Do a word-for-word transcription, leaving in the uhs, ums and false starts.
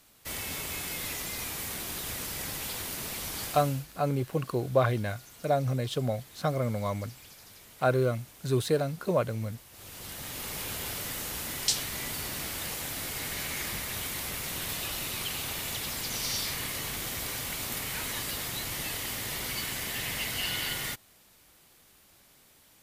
आं आंनि फ'नखौ बाहायना रां होनाय समाव सांग्रां नङामोन आरो आं जौसे रां खोमादोंमोन।